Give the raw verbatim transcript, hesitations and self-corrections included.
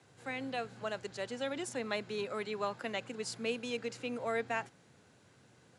Friend of one of the judges already, so he might be already well connected, which may be a good thing or a bad thing.